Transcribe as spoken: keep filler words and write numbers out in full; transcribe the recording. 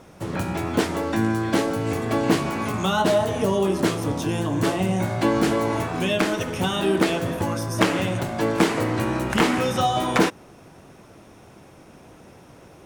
My daddy always was a gentleman. Never the kind who'd ever force his hand. He was always